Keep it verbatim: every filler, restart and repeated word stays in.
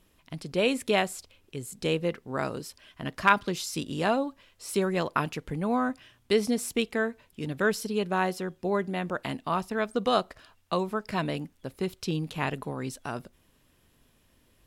And today's guest is David Rose, an accomplished C E O, serial entrepreneur, business speaker, university advisor, board member, and author of the book, Overcoming the fifteen Categories of